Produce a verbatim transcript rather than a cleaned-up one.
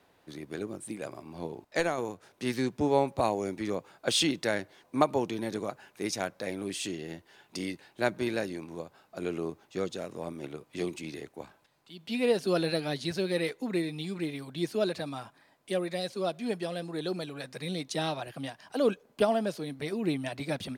လူတွေဘယ်လိုမှသိလာမှာမဟုတ်အဲ့ဒါကိုပြည်သူပူးပေါင်းပါဝင်ပြီးတော့အရှိတိုင်းမှတ်ပုတ်တွေနဲ့တကွာဒေချာတိုင်လို့ရှိရင်ဒီလက်ပေးလက်ယူမှုကအလိုလိုရောကြသွားမယ်လို့ယုံကြည်တယ်ကွာဒီပြီးခဲ့တဲ့အစိုးရလက်ထက်ကရေးဆွဲခဲ့တဲ့ဥပဒေတွေနည်းဥပဒေတွေကိုဒီအစိုးရလက်ထက်မှာအေရီတိုင်းအစိုးရပြုပြင်ပြောင်းလဲမှုတွေလုပ်မယ်လို့လည်းသတင်းလေးကြားပါတယ်ခင်ဗျအဲ့လိုပြောင်းလဲမယ်ဆိုရင်ဘယ်ဥပဒေများအဓိကဖြစ်